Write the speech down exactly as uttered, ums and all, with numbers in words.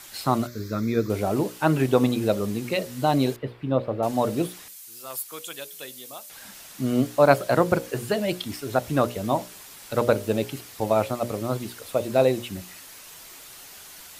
San za Miłego Żalu, Andrzej Dominik za Blondynkę, Daniel Espinosa za Morbius. Zaskoczenia tutaj nie ma. Oraz Robert Zemeckis za Pinokia. No, Robert Zemeckis, poważne naprawdę nazwisko. Słuchajcie, dalej lecimy.